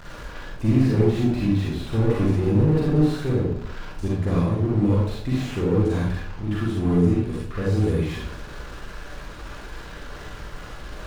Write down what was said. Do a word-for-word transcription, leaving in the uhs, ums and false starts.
These ancient teachers taught with inimitable skill that God would not destroy that which was worthy of preservation.